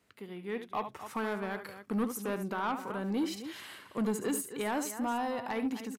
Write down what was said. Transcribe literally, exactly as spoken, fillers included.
geregelt, ob Feuerwerk benutzt werden darf oder nicht. Und das ist erstmal eigentlich das